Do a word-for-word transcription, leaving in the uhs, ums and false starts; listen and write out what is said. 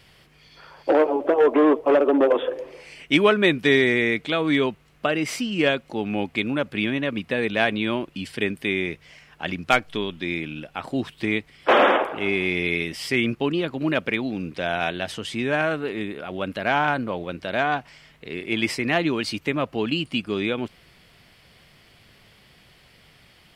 Hola Gustavo, qué gusto hablar con vos. Igualmente, Claudio, parecía como que en una primera mitad del año y frente al impacto del ajuste, eh, se imponía como una pregunta: ¿la sociedad eh, aguantará, no aguantará? Eh, ¿el escenario o el sistema político, digamos,